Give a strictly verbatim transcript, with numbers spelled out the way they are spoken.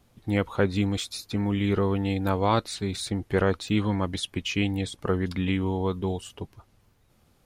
необходимость стимулирования инноваций с императивом обеспечения справедливого доступа.